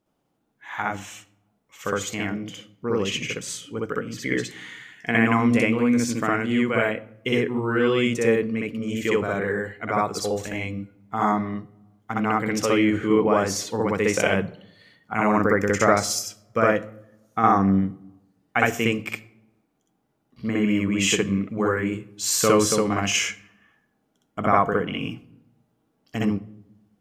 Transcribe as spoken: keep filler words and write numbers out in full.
have firsthand relationships with Britney Spears. And I know I'm dangling this in front of you, but it really did make me feel better about this whole thing. Um, I'm not going to tell you who it was or what they said. I don't want to break their trust, but um, I think maybe we shouldn't worry so, so much about Britney. And